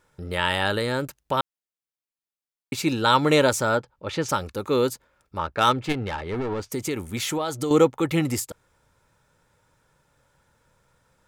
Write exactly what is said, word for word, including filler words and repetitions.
न्यायालयांत पांच वर्सां लांबणेर आसात अशें सांगतकच म्हाका आमचे न्यायवेवस्थेचेर विश्वास दवरप कठीण दिसता.